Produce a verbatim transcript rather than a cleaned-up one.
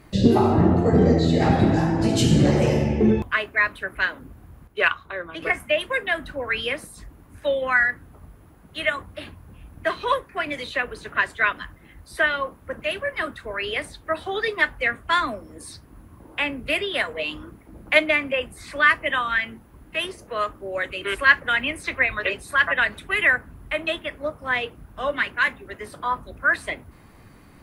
After that, did you play? I grabbed her phone. Yeah, I remember. Because they were notorious for, you know, the whole point of the show was to cause drama. So, but they were notorious for holding up their phones and videoing, and then they'd slap it on Facebook, or they'd slap it on Instagram, or they'd slap it on Twitter and make it look like, oh my God, you were this awful person.